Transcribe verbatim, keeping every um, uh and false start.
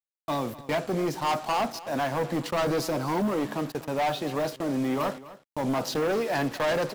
of Japanese hot pots, and I hope you try this at home or you come to Tadashi's restaurant in New York called Matsuri and try it at